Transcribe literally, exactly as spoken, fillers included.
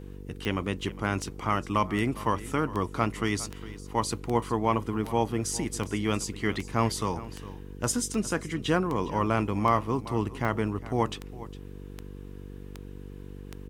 It came amid Japan's apparent lobbying for third world countries for support for one of the revolving seats of the U N Security Council. Assistant Secretary General Orlando Marvell told the Caribbean Report,